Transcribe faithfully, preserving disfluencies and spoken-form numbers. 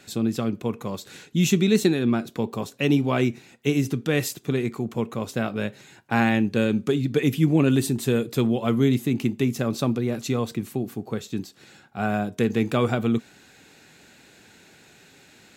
on his own podcast. You should be listening to Matt's podcast anyway. It is the best political podcast out there. And um, but but if you want to listen to to what I really think in detail and somebody actually asking thoughtful questions, uh, then then go have a look.